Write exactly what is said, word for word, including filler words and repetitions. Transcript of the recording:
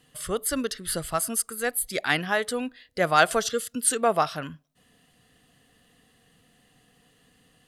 vierzehn Betriebsverfassungsgesetz die Einhaltung der Wahlvorschriften zu überwachen.